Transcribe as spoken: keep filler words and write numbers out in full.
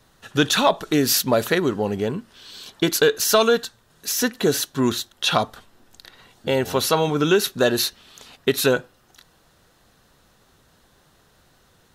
The top is my favorite one again. It's a solid Sitka spruce top. And for someone with a lisp, that is, it's a